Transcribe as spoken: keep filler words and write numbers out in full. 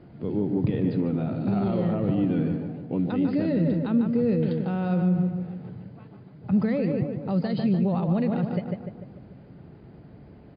But we'll, we'll get into all of that. How, yeah. how are you doing on day I'm good. Seven? I'm good. Um, I'm great. I was actually, well, I wanted us to